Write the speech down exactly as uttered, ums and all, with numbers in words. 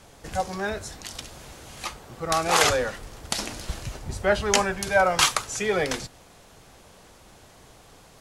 A couple minutes and put on another layer. You especially want to do that on ceilings.